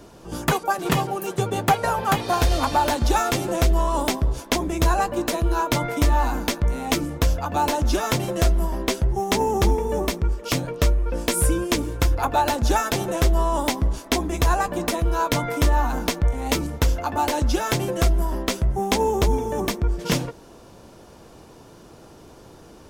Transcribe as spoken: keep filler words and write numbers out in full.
No pani mamuni jobe badang abala. Abala jami nengo. Kumbingala kitenga mokia. Abala jami nengo. Ooh. Si. Abala jami nengo. Kumbingala kitenga mokia. Abala jami nengo.